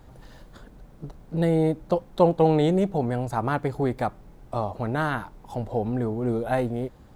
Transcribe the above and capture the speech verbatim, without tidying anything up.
ในตรงตรงนี้นี่ผมยังสามารถไปคุยกับหัวหน้าของผมหรือหรืออะไรอย่างนี้